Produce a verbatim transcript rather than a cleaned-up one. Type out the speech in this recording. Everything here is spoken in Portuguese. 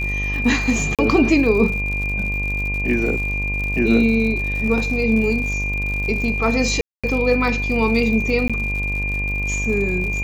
Então continuo. Exato. Exato. E gosto mesmo muito. E tipo, às vezes eu estou a ler mais que um ao mesmo tempo. Se, se